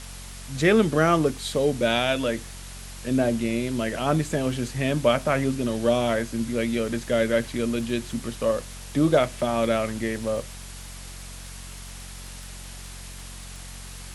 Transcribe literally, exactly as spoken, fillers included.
Jaylen Brown looked so bad, like, in that game. Like, I understand it was just him, but I thought he was going to rise and be like, yo, this guy's actually a legit superstar. Dude got fouled out and gave up.